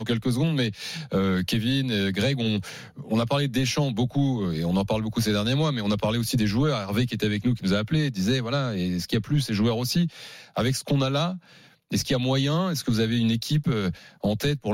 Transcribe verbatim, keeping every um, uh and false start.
quelques secondes, mais euh, Kevin, Greg, on, on a parlé de Deschamps beaucoup, et on en parle beaucoup ces derniers mois, mais on a parlé aussi des joueurs. Hervé qui était avec nous, qui nous a appelé, disait voilà, est-ce qu'il y a plus ces joueurs aussi? Avec ce qu'on a là, est-ce qu'il y a moyen? Est-ce que vous avez une équipe en tête pour